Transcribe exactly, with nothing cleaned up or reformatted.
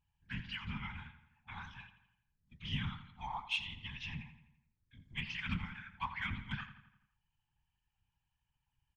Bekliyordu böyle herhalde. Biliyor o şeyin geleceğini. Bekliyordu böyle. Bakıyordu böyle.